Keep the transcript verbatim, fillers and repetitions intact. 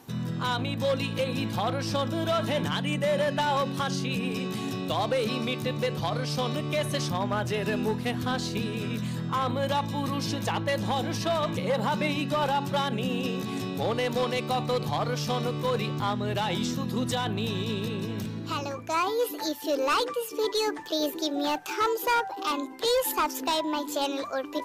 আমি বলি এই ধর্ষণ রোধে নারীদের দাও ফাঁসি, তবেই মিটবে ধর্ষণ কেসে সমাজের মুখে হাসি। আমরা পুরুষ যাতে ধর্ষক এভাবেই গড়া প্রাণী, মনে মনে কত ধর্ষণ করি আমরাই শুধু জানি। Hello guys, if you like this video please give me a thumbs up and please subscribe my channel Urpit